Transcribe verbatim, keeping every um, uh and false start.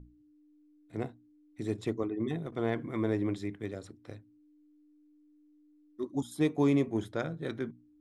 है ना? किसी अच्छे कॉलेज में अपना मैनेजमेंट सीट पे जा सकता है। तो उससे कोई नहीं पूछता, या तो